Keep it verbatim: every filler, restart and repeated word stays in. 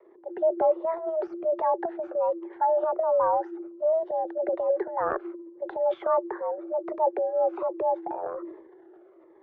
The people hearing him speak out of his neck, for he had no mouth, immediately began to laugh, which in a short time led to their being as happy as ever.